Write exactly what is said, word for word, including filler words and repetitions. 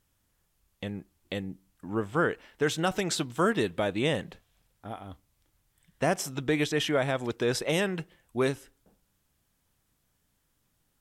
and and revert. There's nothing subverted by the end. Uh-uh. That's the biggest issue I have with this, and with